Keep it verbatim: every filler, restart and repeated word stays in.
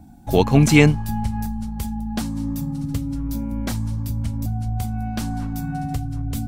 活空间。